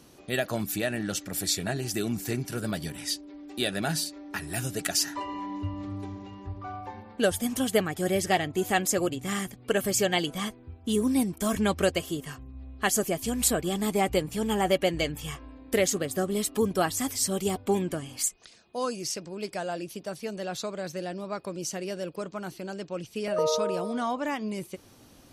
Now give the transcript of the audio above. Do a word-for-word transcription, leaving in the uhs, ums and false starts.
Era confiar en los profesionales de un centro de mayores. Y además, al lado de casa. Los centros de mayores garantizan seguridad, profesionalidad y un entorno protegido. Asociación Soriana de Atención a la Dependencia. doble u doble u doble u punto asad soria punto es. Hoy se publica la licitación de las obras de la nueva comisaría del Cuerpo Nacional de Policía de Soria, una obra necesaria.